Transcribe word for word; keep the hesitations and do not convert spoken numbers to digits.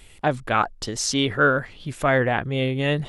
I've got to see her. He fired at me again.